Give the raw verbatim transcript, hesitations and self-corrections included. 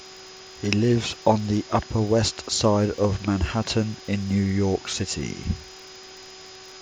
He lives on the Upper West Side of Manhattan in New York City.